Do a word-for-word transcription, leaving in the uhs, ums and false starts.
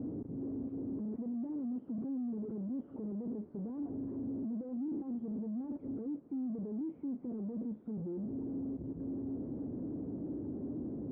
Утверждая нашу временную поддержку работы суда, мы должны также признать поистине выдающуюся работу судей.